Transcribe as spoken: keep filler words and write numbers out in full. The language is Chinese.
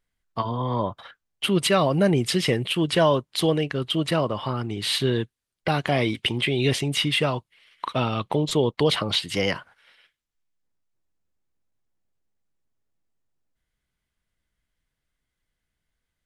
哦，助教，那你之前助教做那个助教的话，你是大概平均一个星期需要呃工作多长时间呀？